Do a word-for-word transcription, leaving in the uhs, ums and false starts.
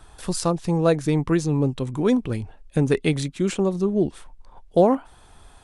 for something like the imprisonment of Gwynplaine and the execution of the wolf, or